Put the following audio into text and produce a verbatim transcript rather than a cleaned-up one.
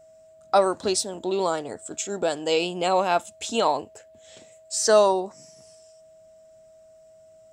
a replacement blue liner for Truban. They now have Pionk. So